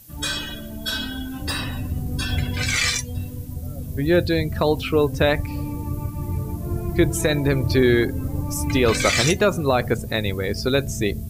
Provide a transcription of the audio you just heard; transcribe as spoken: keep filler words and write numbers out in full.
You're doing cultural tech. Could send him to steal stuff, and he doesn't like us anyway, so let's see.